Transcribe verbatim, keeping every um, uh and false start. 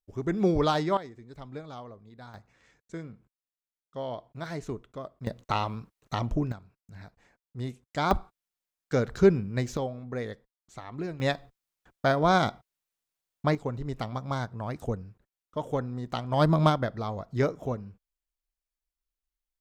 คือเป็นหมู่รายย่อยถึงจะทำเรื่องราวเหล่านี้ได้ซึ่งก็ง่ายสุดก็เนี่ยตามตามผู้นำนะฮะมีกราฟเกิดขึ้นในทรงเบรกสามเรื่องนี้แปลว่าไม่คนที่มีตังค์มากๆน้อยคนก็คนมีตังค์น้อยมากๆแบบเราอ่ะเยอะคน